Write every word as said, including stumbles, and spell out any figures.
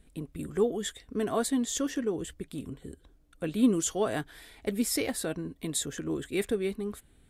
En biologisk, men også en sociologisk begivenhed. Og lige nu tror jeg, at vi ser sådan en sociologisk eftervirkning